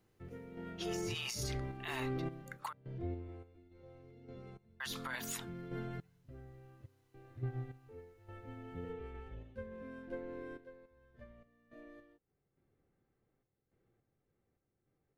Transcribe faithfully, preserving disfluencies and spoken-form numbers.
He seized and his breath.